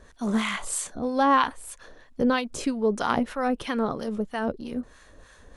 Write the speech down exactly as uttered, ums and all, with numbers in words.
Alas, alas, then I too will die, for I cannot live without you.